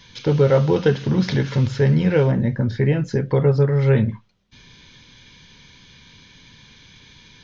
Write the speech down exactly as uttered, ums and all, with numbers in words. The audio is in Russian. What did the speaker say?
чтобы работать в русле функционирования Конференции по разоружению.